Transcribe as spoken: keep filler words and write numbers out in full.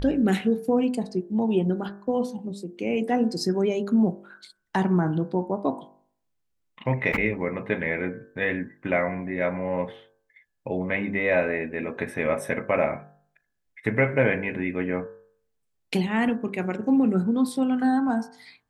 estoy más eufórica, estoy como viendo más cosas, no sé qué y tal, entonces voy ahí como armando poco a poco. Ok, es bueno tener el plan, digamos, o una idea de, de lo que se va a hacer para siempre prevenir, digo yo. Claro, porque aparte como no es uno solo nada más,